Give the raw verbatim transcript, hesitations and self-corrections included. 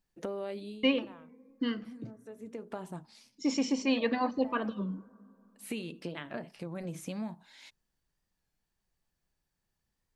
todo allí Sí. para... Mm. No sé si te pasa. Sí, sí, sí, sí, yo Pero tengo que hacer para para... todo. Sí, claro, es que buenísimo.